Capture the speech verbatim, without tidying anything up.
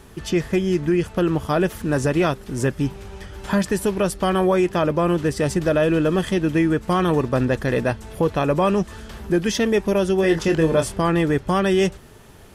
چې خې دوی خپل مخالف نظریات ځپي. هشت صبح رسپانه وايي طالبانو د سیاسي دلایلو لمخې د دوی وپانه وربنده کړې ده، خو طالبانو د دوشنبه پر ورځ ویل چې د ورسپانه وپانه یې